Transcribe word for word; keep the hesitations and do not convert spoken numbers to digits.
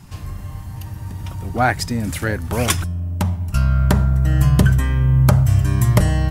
The waxed in thread broke.